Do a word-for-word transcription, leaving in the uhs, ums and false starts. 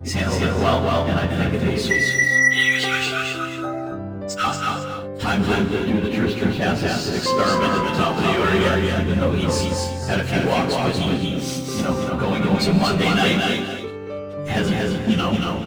He's handled it well, well, and I think it is. Stop, stop. Time to do the Tristram Cassius experiment at the top of the area, even though he's had a few walks, but he's, you know, going into Monday night. Hasn't, hasn't, you know, you know.